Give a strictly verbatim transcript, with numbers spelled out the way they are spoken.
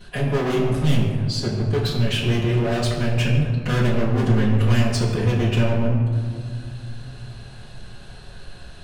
And will eat clean, said the vixenish lady last mentioned, darting a withering glance at the heavy gentleman.